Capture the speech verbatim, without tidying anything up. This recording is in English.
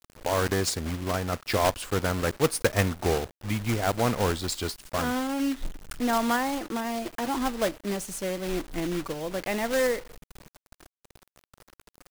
artists and you line up jobs for them? Like, what's the end goal? Do you have one, or is this just fun? Um, no, my, my, I don't have, like, necessarily an end goal. Like, I never,